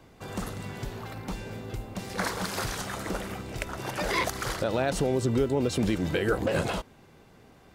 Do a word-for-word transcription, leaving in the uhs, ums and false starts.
That last one was a good one. This one's even bigger, man.